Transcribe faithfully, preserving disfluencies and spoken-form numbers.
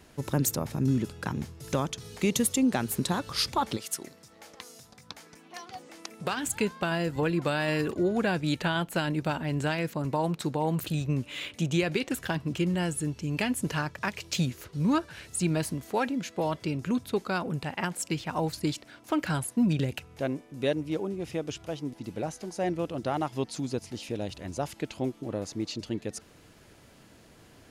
zur Bremsdorfer Mühle gegangen. Dort geht es den ganzen Tag sportlich zu. Basketball, Volleyball oder wie Tarzan über ein Seil von Baum zu Baum fliegen. Die diabeteskranken Kinder sind den ganzen Tag aktiv. Nur, sie messen vor dem Sport den Blutzucker unter ärztlicher Aufsicht von Carsten Mielek. Dann werden wir ungefähr besprechen, wie die Belastung sein wird. Und danach wird zusätzlich vielleicht ein Saft getrunken oder das Mädchen trinkt jetzt